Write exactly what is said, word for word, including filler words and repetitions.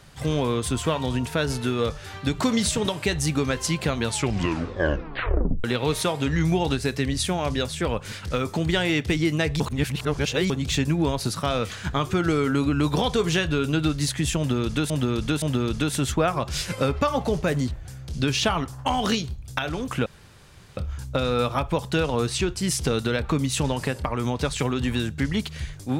Euh, ce soir dans une phase de, de commission d'enquête zygomatique, hein, bien sûr. Les ressorts de l'humour de cette émission, hein, bien sûr. Euh, combien est payé Nagui chronique chez nous, hein, ce sera euh, un peu le, le, le grand objet de nos discussions de, de, de, de, de, de ce soir. Euh, pas en compagnie de Charles-Henri Aloncle, Euh, rapporteur euh, ciotiste de la commission d'enquête parlementaire sur l'audiovisuel public. Vous